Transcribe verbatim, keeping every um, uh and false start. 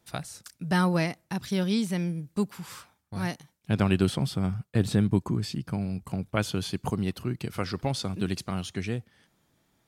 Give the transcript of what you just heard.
fassent ? Ben ouais, a priori, ils aiment beaucoup. Ouais. ouais. Dans les deux sens, hein. Elles aiment beaucoup aussi quand, quand on passe ces premiers trucs. Enfin, je pense, hein, de l'expérience que j'ai.